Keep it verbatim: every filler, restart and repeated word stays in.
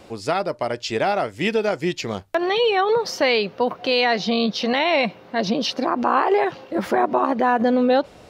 usada para tirar a vida da vítima. Nem eu não sei, porque a gente, né, a gente trabalha, eu fui abordada no meu